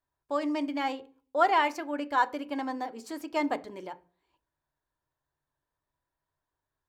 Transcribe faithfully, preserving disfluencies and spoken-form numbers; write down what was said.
അപ്പോയിൻമെന്റിനായി ഒരാഴ്ച കൂടി കാത്തിരിക്കണമെന്ന് വിശ്വസിക്കാൻ പറ്റുന്നില്ല.